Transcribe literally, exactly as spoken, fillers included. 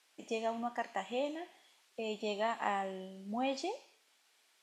llega uno a Cartagena, eh, llega al muelle